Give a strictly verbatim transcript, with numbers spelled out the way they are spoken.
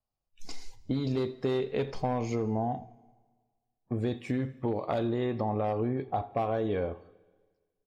Il était étrangement vêtu pour aller dans la rue à pareille heure.